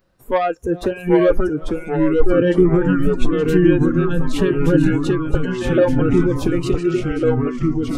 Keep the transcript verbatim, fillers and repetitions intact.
Fast channel video for ready button, check button, check button, allow multiple selection, allow multiple